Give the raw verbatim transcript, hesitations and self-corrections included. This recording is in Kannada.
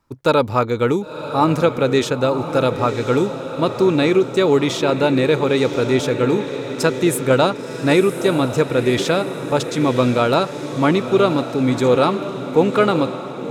ಉತ್ತರ ಭಾಗಗಳು, ಆಂಧ್ರ ಪ್ರದೇಶದ ಉತ್ತರ ಭಾಗಗಳು ಮತ್ತು ನೈಋತ್ಯ ಒಡಿಶಾದ ನೆರೆಹೊರೆಯ ಪ್ರದೇಶಗಳು, ಛತ್ತೀಸ್ಗಢ, ನೈಋತ್ಯ ಮಧ್ಯಪ್ರದೇಶ, ಪಶ್ಚಿಮ ಬಂಗಾಳ, ಮಣಿಪುರ ಮತ್ತು ಮಿಜೋರಾಂ, ಕೊಂಕಣ ಮತ್ತು